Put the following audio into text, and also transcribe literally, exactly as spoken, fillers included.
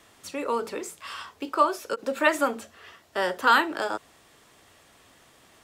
three authors, because the present uh, time uh,